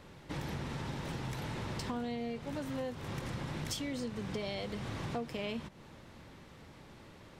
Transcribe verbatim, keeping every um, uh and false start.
Tonic, what was the Tears of the Dead? Okay.